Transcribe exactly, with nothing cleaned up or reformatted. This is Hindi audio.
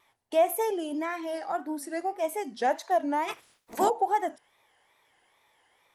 कैसे लेना है और दूसरे को कैसे जज करना है, वो बहुत अच्छा